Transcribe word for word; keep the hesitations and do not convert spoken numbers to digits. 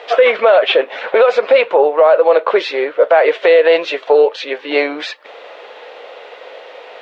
Steve Merchant, we've got some people, right, that want to quiz you about your feelings, your thoughts, your views.